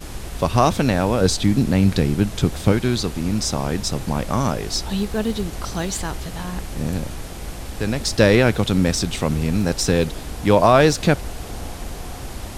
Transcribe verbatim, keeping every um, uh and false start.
For half an hour, a student named David took photos of the insides of my eyes. Oh, you've got to do close-up for that. Yeah. The next day, I got a message from him that said, "Your eyes kept